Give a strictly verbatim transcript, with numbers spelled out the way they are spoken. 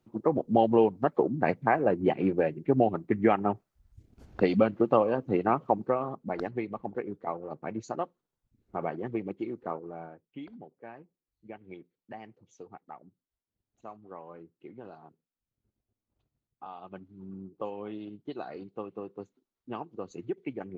có một môn luôn, nó cũng đại khái là dạy về những cái mô hình kinh doanh không. Thì bên của tôi á, thì nó không có, bà giảng viên mà không có yêu cầu là phải đi start up, mà bà giảng viên mà chỉ yêu cầu là kiếm một cái doanh nghiệp đang thực sự hoạt động, xong rồi kiểu như là uh, mình tôi với lại tôi tôi tôi nhóm tôi sẽ giúp cái doanh nghiệp